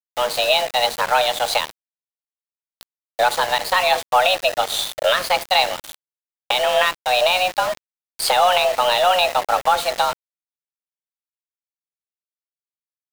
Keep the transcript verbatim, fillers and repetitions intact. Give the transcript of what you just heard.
consiguiente desarrollo social. Los adversarios políticos más extremos, en un acto inédito, se unen con el único propósito